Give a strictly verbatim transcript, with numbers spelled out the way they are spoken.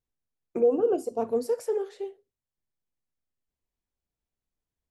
Mais non, mais c'est pas comme ça que ça marchait.